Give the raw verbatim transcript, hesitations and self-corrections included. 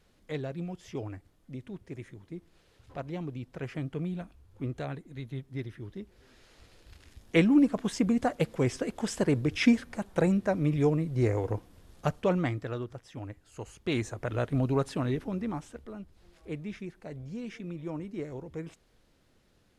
è la rimozione di tutti i rifiuti, parliamo di trecentomila quintali di rifiuti, e l'unica possibilità è questa, e costerebbe circa trenta milioni di euro. Attualmente la dotazione sospesa per la rimodulazione dei fondi Masterplan è di circa dieci milioni di euro per il